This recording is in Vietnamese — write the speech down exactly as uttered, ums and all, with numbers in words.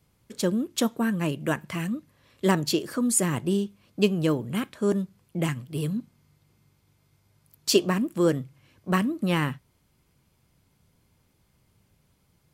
chống cho qua ngày đoạn tháng, làm chị không già đi nhưng nhầu nát hơn đàng điếm. Chị bán vườn, bán nhà,